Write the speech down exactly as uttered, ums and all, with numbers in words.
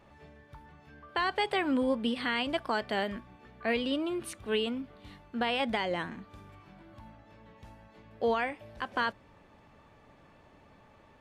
Puppet or move behind the cotton or linen screen by a dalang or a puppet.